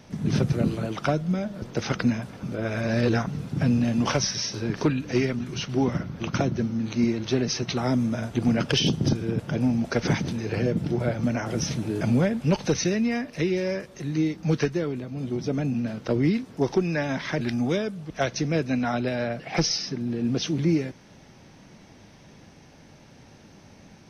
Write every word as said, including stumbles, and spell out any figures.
الفترة القادمة اتفقنا أن نخصص كل أيام الأسبوع القادم للجلسة العامة لمناقشة قانون مكافحة الإرهاب ومنع غسل الأموال. النقطة الثانية هي اللي متداولة منذ زمن طويل، وكنا حال النواب اعتمادا على حس المسؤولية